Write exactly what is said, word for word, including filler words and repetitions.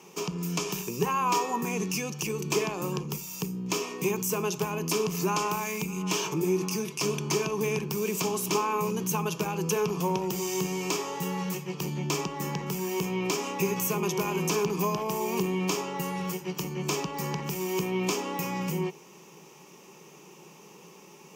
Now I made a cute, cute girl. It's so much better to fly. I made a cute, cute girl with a beautiful smile. It's so much better than home. It's so much better than home.